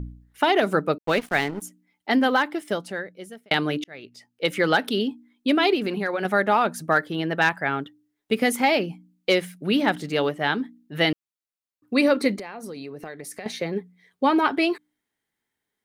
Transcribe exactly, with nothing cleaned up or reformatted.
fight over book boyfriends, and the lack of filter is a family trait. If you're lucky, you might even hear one of our dogs barking in the background. Because hey, if we have to deal with them, then we hope to dazzle you with our discussion while not being